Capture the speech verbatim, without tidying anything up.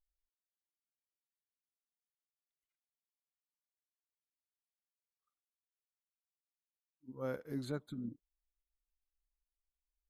Ouais, exactement.